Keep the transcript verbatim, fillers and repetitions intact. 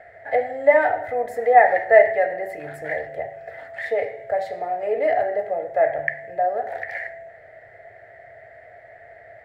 എല്ലാ ഫ്രൂട്ട്സിൻ്റെയും അകത്തായിരിക്കും അതിൻ്റെ സീഡ്സ് ഉണ്ടായിരിക്കുക. പക്ഷേ കശുമാങ്ങയിൽ അതിൻ്റെ പുറത്താട്ടോ ഉണ്ടാവുക.